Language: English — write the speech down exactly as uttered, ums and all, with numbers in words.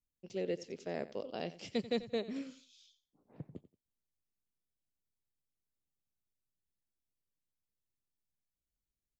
included, to be fair, but like